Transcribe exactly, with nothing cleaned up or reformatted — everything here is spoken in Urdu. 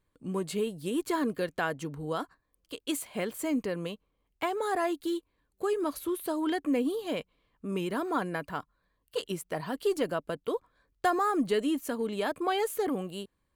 مجھے یہ جان کر تعجب ہوا کہ اس ہیلتھ سینٹر میں ایم آر آئی کی کوئی مخصوص سہولت نہیں ہے۔ میرا ماننا تھا کہ اس طرح کی جگہ پر تو تمام جدید سہولیات میسر ہوں گی۔